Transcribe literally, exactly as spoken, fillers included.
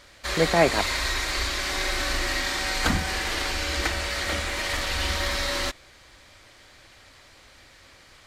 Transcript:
ไม่ใช่ครับ